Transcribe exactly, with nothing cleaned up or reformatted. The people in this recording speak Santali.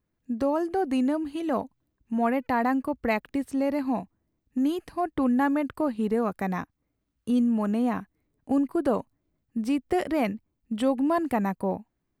ᱫᱚᱞ ᱫᱚ ᱫᱤᱱᱟᱹᱢ ᱦᱤᱞᱳᱜ ᱢᱚᱬᱮ ᱴᱟᱲᱟᱝ ᱠᱚ ᱯᱨᱮᱠᱴᱤᱥ ᱞᱮ ᱨᱮᱦᱚᱸ ᱱᱤᱛᱦᱚᱸ ᱴᱩᱨᱱᱟᱢᱮᱱᱴ ᱠᱚ ᱦᱤᱨᱟᱹᱣ ᱟᱠᱟᱱᱟ ᱾ ᱤᱧ ᱢᱚᱱᱮᱭᱟ ᱩᱱᱠᱩ ᱫᱚ ᱡᱤᱛᱟᱹᱜ ᱨᱮᱱ ᱡᱳᱜᱢᱟᱱ ᱠᱟᱱᱟ ᱠᱚ ᱾